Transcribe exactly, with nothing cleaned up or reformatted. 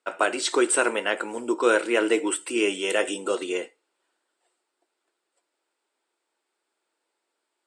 Parisko hitzarmenak munduko herrialde guztiei eragingo die.